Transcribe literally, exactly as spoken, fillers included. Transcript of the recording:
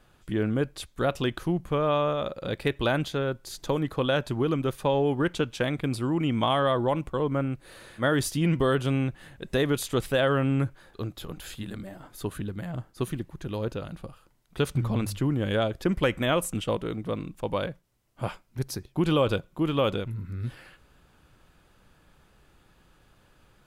spielen mit Bradley Cooper, äh, Cate Blanchett, Toni Collette, Willem Dafoe, Richard Jenkins, Rooney Mara, Ron Perlman, Mary Steenburgen, David Strathairn und, und viele mehr. So viele mehr. So viele gute Leute einfach. Clifton mhm. Collins Junior, ja. Tim Blake Nelson schaut irgendwann vorbei. Ha, witzig. Gute Leute, gute Leute. Mhm.